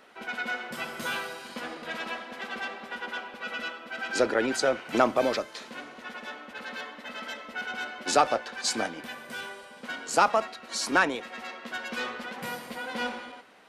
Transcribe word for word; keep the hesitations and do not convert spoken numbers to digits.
Заграница нам поможет. Запад с нами. Запад с нами.